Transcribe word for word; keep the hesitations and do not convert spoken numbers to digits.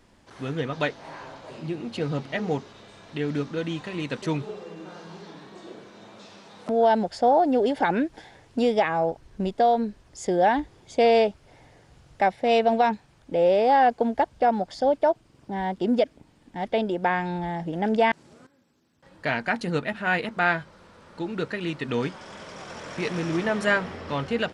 Với người mắc bệnh, những trường hợp ép một đều được đưa đi cách ly tập trung. Mua một số nhu yếu phẩm như gạo, mì tôm, sữa, xe, cà phê vân vân để cung cấp cho một số chốt kiểm dịch ở trên địa bàn huyện Nam Giang. Cả các trường hợp ép hai, ép ba cũng được cách ly tuyệt đối. Huyện miền núi Nam Giang còn thiết lập